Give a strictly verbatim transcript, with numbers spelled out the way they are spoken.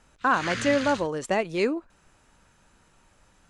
Ah, my dear Lovell, is that you?